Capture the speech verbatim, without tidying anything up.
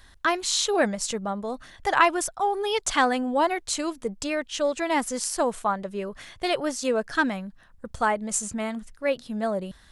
I'm sure, Mister Bumble, that I was only a-telling one or two of the dear children as is so fond of you, that it was you a-coming, replied Missus Man with great humility.